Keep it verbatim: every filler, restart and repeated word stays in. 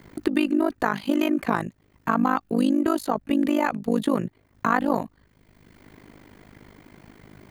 ᱩᱫᱵᱤᱜᱽᱱᱚ ᱛᱟᱦᱮᱸ ᱞᱮᱱᱠᱷᱟᱱ, ᱟᱢᱟᱜ ᱩᱭᱱᱰᱳ ᱥᱚᱯᱤᱝ ᱨᱮᱭᱟᱜ ᱵᱩᱡᱩᱱ ᱟᱨᱦᱚᱸ